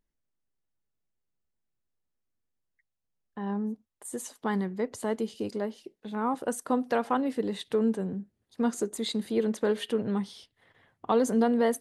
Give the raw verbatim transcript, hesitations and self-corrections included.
Ähm, das ist auf meiner Webseite. Ich gehe gleich rauf. Es kommt darauf an, wie viele Stunden. Ich mache so zwischen vier und zwölf Stunden mache ich alles und dann wäre es